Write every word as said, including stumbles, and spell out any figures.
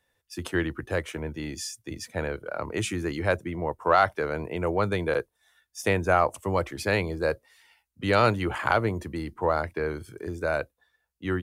security protection and these these kind of um, issues that you have to be more proactive. And, you know, one thing that stands out from what you're saying is that beyond you having to be proactive is that you're